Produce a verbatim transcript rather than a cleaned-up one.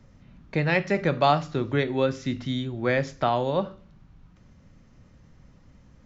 can I take a bus to Great World City West Tower